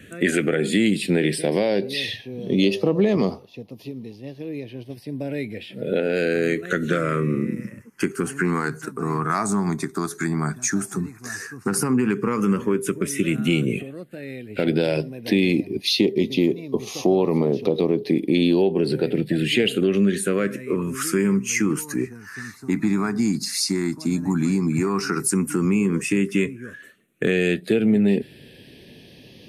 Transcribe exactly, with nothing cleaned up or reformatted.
изобразить, нарисовать. Есть проблема. Когда те, кто воспринимает разумом, и те, кто воспринимает чувством, на самом деле правда находится посередине. Когда ты все эти формы, которые ты, и образы, которые ты изучаешь, ты должен нарисовать в своем чувстве и переводить все эти игулим, йошер, цимцумим, все эти э, термины